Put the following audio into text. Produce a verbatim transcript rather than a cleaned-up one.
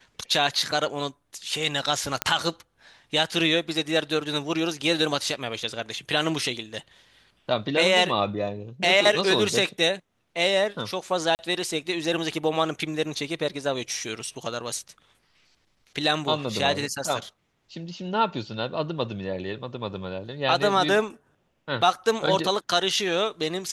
Bıçağı çıkarıp onun şeyine kasına takıp yatırıyor. Biz de diğer dördünü vuruyoruz. Geri dönüp atış yapmaya başlarız kardeşim. Planım bu şekilde. Tamam, planı bu Eğer mu abi yani? Nasıl eğer nasıl olacak? ölürsek de eğer Hı. çok fazla hayat verirsek de üzerimizdeki bombanın pimlerini çekip herkese havaya uçuşuyoruz. Bu kadar basit. Plan bu. Anladım Şehadet abi. Tamam. esastır. Şimdi şimdi ne yapıyorsun abi? Adım adım ilerleyelim. Adım adım ilerleyelim. Adım Yani bir adım heh. baktım Önce ortalık karışıyor. Benim